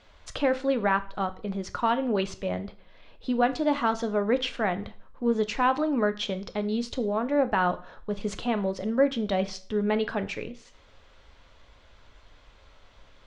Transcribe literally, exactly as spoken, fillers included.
Carefully wrapped up in his cotton waistband, he went to the house of a rich friend, who was a travelling merchant and used to wander about with his camels and merchandise through many countries.